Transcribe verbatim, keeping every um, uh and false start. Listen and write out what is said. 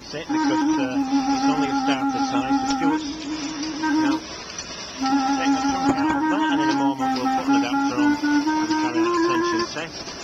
set because uh, it's only a starter time for Stuart. Now, take a chunk out of that, and in a moment we'll put an adapter on and carry an extension test.